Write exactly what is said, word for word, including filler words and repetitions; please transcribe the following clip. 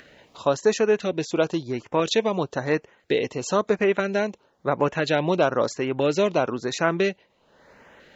خواسته شده تا به صورت یکپارچه و متحد به اعتصاب بپیوندند و با تجمع در راستای بازار در روز شنبه